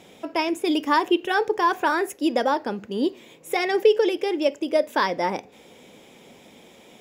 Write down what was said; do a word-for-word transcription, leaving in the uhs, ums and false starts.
Times ने लिखा कि ट्रंप का फ्रांस की दवा कंपनी सैनोफी को लेकर व्यक्तिगत फायदा है।